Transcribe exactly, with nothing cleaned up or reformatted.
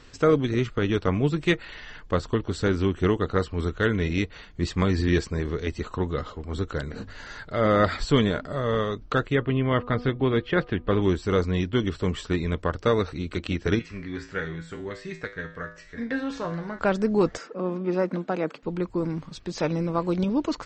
Стало быть, речь пойдет о музыке, поскольку сайт «Звуки.ру» как раз музыкальный и весьма известный в этих кругах, в музыкальных. А, Соня, а, как я понимаю, в конце года часто ведь подводятся разные итоги, в том числе и на порталах, и какие-то рейтинги выстраиваются. У вас есть такая практика? Безусловно. Мы каждый год в обязательном порядке публикуем специальный новогодний выпуск,